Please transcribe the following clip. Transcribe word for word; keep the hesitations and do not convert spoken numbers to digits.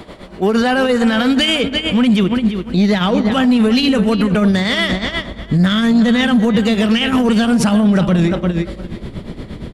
ஒரு தடவை இது நடந்து முடிஞ்சு இது அவுட் பண்ணி வெளியில போட்டு விட்டோன்னு நான் இந்த நேரம் போட்டு கேட்கிற நேரம் ஒரு தரம் சாபம் விடப்படுது.